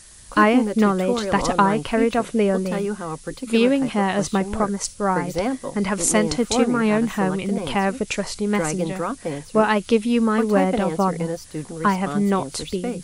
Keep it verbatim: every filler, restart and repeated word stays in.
I acknowledge that I carried off Leoline, viewing her as my promised bride, and have sent her to my own home in the care of a trusty messenger, where I give you my word of honour, I have not been